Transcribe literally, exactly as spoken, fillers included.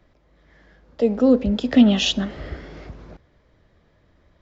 ты глупенький конечно